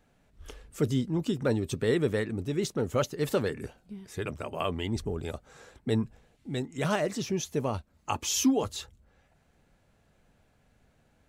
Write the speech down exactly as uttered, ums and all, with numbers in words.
Fordi nu gik man jo tilbage ved valget, men det vidste man først efter valget, ja. Selvom der var jo meningsmålinger. Men, men jeg har altid syntes, det var absurd,